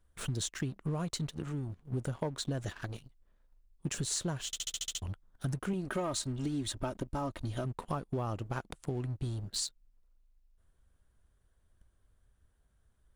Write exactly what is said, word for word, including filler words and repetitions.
from the street right into the room with the hog's leather hanging, which was slashed on, and the green grass and leaves about the balcony hung quite wild about the falling beams.